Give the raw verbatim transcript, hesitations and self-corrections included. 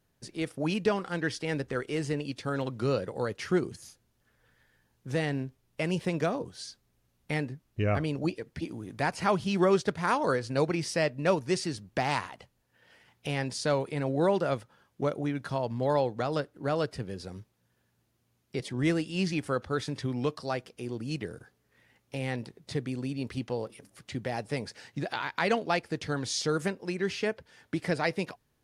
If we don't understand that there is an eternal good or a truth, then anything goes. And yeah. I mean, we, that's how he rose to power, is nobody said, no, this is bad. And so in a world of what we would call moral rel- relativism, it's really easy for a person to look like a leader and to be leading people to bad things. I, I don't like the term servant leadership, because I think